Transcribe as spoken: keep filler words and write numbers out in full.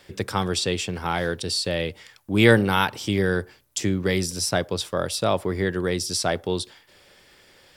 the conversation higher to say, we are not here to raise disciples for ourselves. We're here to raise disciples